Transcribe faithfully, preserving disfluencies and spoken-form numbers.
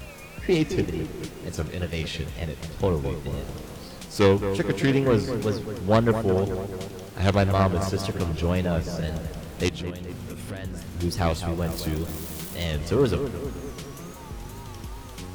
creativity and some innovation, and it totally did. So trick-or-treating was, was wonderful. I had my mom and sister come join us, and they joined the friends whose house we went to, and so it was a